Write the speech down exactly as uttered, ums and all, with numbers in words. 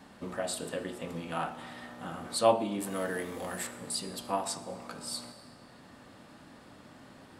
Impressed with everything we got. Um, so I'll be even ordering more as soon as possible, because